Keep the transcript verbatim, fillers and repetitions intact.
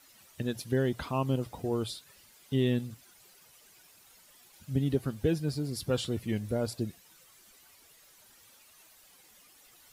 And it's very common, of course, in many different businesses, especially if you invest in